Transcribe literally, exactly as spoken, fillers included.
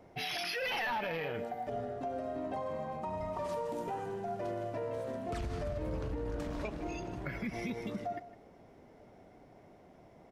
Shit out of him!